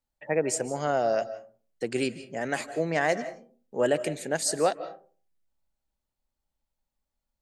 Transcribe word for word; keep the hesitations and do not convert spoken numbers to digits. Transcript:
حاجة بيسموها تجريبي، يعني أنا حكومي عادي ولكن في نفس الوقت